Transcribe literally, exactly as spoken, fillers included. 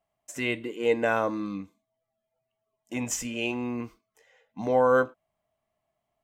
in um in seeing more